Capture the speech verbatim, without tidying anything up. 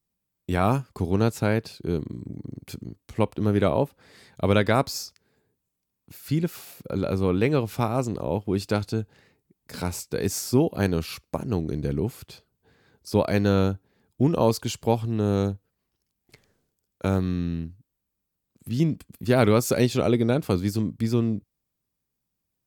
Ja, Corona-Zeit, ähm, t ploppt immer wieder auf. Aber da gab's viele Ph also längere Phasen auch, wo ich dachte: „Krass, da ist so eine Spannung in der Luft, so eine unausgesprochene, ähm wie 'n ja, du hast sie eigentlich schon alle genannt fast, wie so 'n wie so 'n